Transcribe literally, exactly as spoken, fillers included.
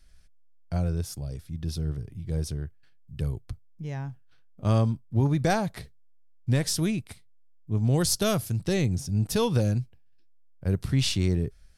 out of this life. You deserve it. You guys are dope. Yeah. Um, we'll be back next week with more stuff and things. And until then, I'd appreciate it